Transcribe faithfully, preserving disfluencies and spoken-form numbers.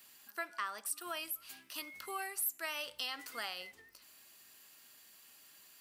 From Alex Toys, can pour, spray, and play.